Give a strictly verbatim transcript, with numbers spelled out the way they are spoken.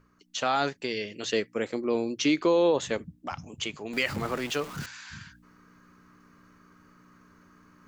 chat que, no sé, por ejemplo, un chico, o sea, va, un chico, un viejo, mejor dicho,